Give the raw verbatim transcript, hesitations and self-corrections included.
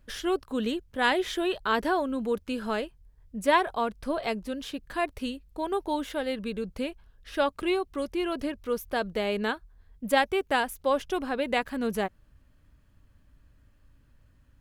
শ্রুতগুলি প্রায়শই আধা অনুবর্তী হয়, যার অর্থ একজন শিক্ষার্থী কোনও কৌশলের বিরুদ্ধে সক্রিয় প্রতিরোধের প্রস্তাব দেয় না, যাতে তা স্পষ্টভাবে দেখানো যায়।